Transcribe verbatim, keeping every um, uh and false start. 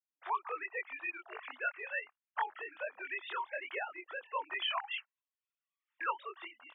Point com est accusé de conflit d'intérêts en pleine vague de méfiance à l'égard des plateformes d'échange. L'entreprise